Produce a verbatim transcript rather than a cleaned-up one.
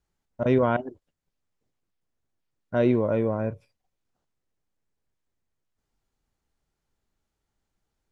ايوه عارف. ايوه ايوه عارف.